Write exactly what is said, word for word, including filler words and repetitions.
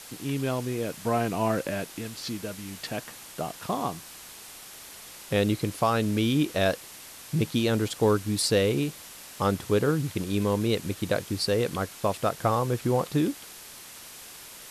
email me at brian r at m c w tech dot com. And you can find me at Mickey underscore Gousset on Twitter. You can email me at mickey dot gousset at microsoft dot com if you want to.